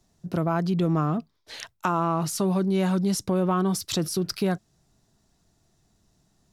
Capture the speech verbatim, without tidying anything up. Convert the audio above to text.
provádí doma a jsou hodně, hodně spojováno s předsudky a